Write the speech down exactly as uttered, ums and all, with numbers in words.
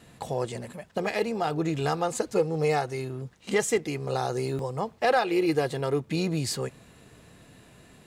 ခေါ်ခြင်းနဲ့ခင်ဗျဒါပေမဲ့အဲ့ဒီမှာအခုဒီလမ်းမဆက်သွယ်မှုမရသေးဘူးရက်စစ်တွေမလာသေးဘူးပေါ့နော်အဲ့ဒါလေးတွေဒါကျွန်တော်တို့ပြီးပြီဆို